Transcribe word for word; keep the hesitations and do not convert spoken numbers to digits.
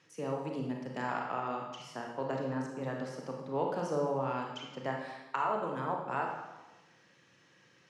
si a uvidíme teda, uh, či sa podarí nazbierať dostatok dôkazov a či teda alebo naopak